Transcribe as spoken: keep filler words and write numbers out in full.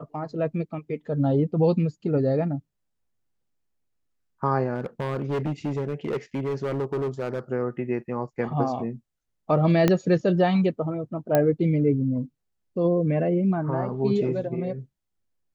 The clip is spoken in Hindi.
और पाँच लाख में compete करना है, ये तो बहुत मुश्किल हो जाएगा ना। हाँ यार, और ये भी चीज है ना कि एक्सपीरियंस वालों को लोग ज्यादा प्रायोरिटी देते हैं ऑफ कैंपस हाँ, में। और हम एज अ फ्रेशर जाएंगे तो हमें उतना प्रायोरिटी मिलेगी नहीं। तो मेरा यही मानना हाँ, है वो कि चीज अगर भी हमें है।